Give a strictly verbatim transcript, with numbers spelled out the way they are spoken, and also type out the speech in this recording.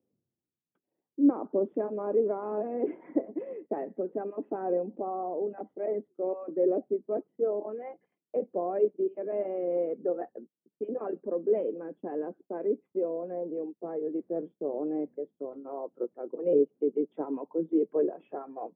Ma possiamo arrivare ceh possiamo fare un po' un affresco della situazione e poi dire dove fino al problema, cioè la sparizione di un paio di persone che sono protagonisti, diciamo così, e poi lasciamo